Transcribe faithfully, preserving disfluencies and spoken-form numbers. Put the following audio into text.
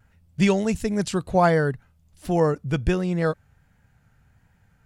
The only thing that's required for the billionaire